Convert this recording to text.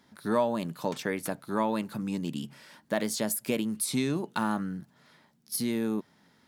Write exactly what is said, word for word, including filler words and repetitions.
growing culture. It's a growing community that is just getting to um, to